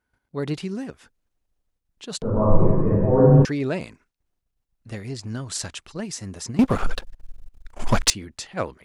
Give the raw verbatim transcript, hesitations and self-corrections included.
Where did he live? Just Tree Lane. There is no such place in this neighborhood. What do you tell me?